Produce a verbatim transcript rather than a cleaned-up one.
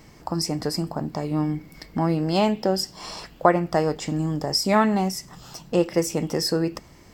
con ciento cincuenta y uno movimientos, cuarenta y ocho inundaciones, eh, creciente súbita